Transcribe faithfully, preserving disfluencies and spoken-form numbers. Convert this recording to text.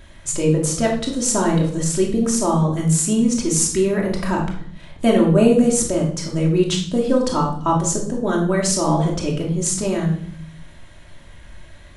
David stepped to the side of the sleeping Saul and seized his spear and cup. Then away they sped till they reached the hilltop opposite the one where Saul had taken his stand.